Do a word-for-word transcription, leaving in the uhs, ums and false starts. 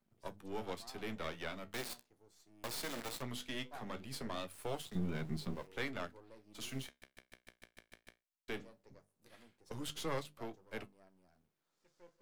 og bruger vores talenter og hjerner bedst. Og selvom der så måske ikke kommer lige så meget forskning ud af den, som var planlagt, så synes jeg selv. Og husk så også på, at